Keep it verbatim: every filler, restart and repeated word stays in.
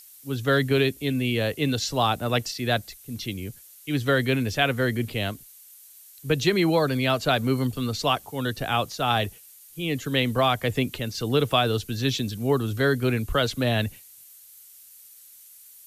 was very good at, in the uh, in the slot, and I'd like to see that continue. He was very good and has had a very good camp. But Jimmy Ward on the outside, moving from the slot corner to outside, he and Tremaine Brock, I think, can solidify those positions. And Ward was very good in press man.